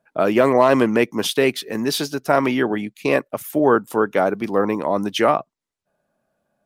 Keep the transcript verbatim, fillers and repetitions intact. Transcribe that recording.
Uh, young linemen make mistakes, and this is the time of year where you can't afford for a guy to be learning on the job.